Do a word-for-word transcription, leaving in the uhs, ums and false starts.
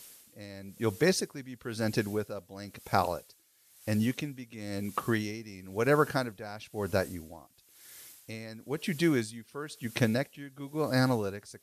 And you'll basically be presented with a blank palette. And you can begin creating whatever kind of dashboard that you want. And what you do is you first, you connect your Google Analytics